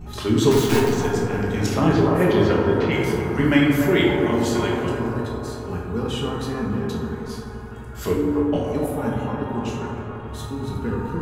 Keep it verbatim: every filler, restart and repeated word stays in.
Flusal surfaces and the incisal edges of the teeth remain free of silicone. Like whale sharks and manta rays. Football. You'll find hard to trip. Schools of